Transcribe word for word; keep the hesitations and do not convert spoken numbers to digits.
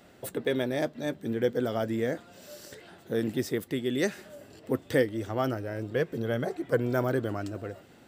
Soft पे मैंने अपने पिंजड़े पे लगा दिए हैं इनकी सेफ्टी के लिए, पुट्ठे की हवा ना जाए इन पे पिंजरे में, कि परिंदे हमारे बीमार ना पड़े।